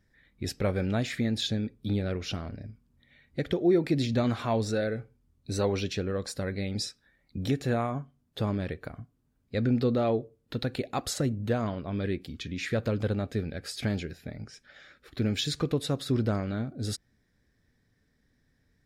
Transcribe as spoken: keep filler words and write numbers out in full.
jest prawem najświętszym i nienaruszalnym. Jak to ujął kiedyś Dan Houser, założyciel Rockstar Games, G T A to Ameryka. Ja bym dodał, to takie upside down Ameryki, czyli świat alternatywny, jak Stranger Things, w którym wszystko to, co absurdalne,